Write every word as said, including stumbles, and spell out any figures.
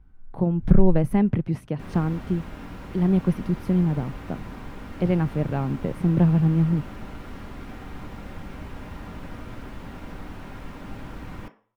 con prove sempre più schiaccianti, la mia costituzione inadatta. Elena Ferrante sembrava la mia amica.